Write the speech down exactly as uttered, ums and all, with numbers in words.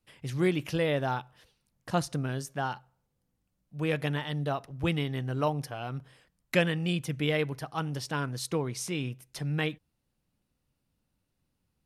it's really clear that customers that we are going to end up winning in the long term going to need to be able to understand the story seed to make